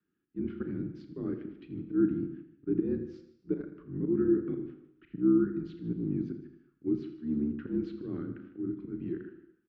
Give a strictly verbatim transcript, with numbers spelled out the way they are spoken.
In France, by fifteen thirty, the dance, that promoter of pure instrumental music, was freely transcribed for the clavier.